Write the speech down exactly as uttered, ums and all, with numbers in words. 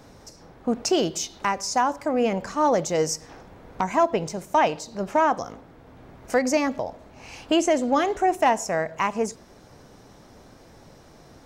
who teach at South Korean colleges are helping to fight the problem. For example, he says one professor at his